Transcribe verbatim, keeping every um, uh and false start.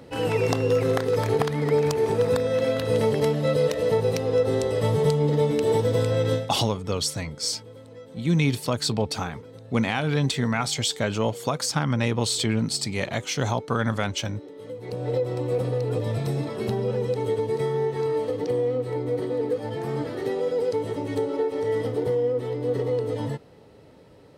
All of those things. You need flexible time. When added into your master schedule, FlexTime enables students to get extra help or intervention,